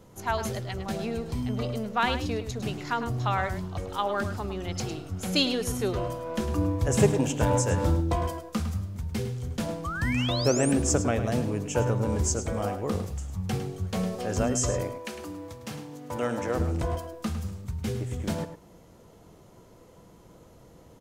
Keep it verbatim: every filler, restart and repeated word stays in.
House at N Y U, and we invite you to become part of our community. See you soon. As Wittgenstein said, the limits of my language are the limits of my world. As I say, learn German if you